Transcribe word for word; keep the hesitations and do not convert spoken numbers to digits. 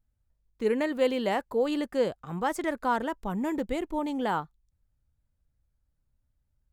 திருநெல்வேலில கோயிலுக்கு அம்பாசடர் கார்ல பன்னெண்டு பேர் போனீங்களா?